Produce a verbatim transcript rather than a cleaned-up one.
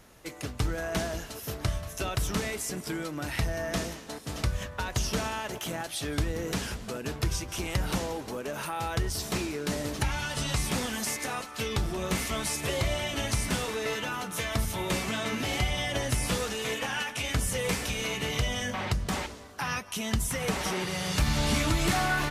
Take a breath, thoughts racing through my head. I try to capture it, but a picture can't hold what a heart is feeling. I just wanna stop the world from spinning, slow it all down for a minute, so that I can take it in. I can take it in. Here we are,